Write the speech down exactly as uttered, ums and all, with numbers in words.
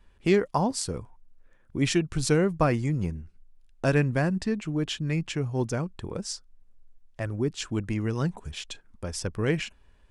Here also we should preserve by union an advantage which nature holds out to us, and which would be relinquished by separation.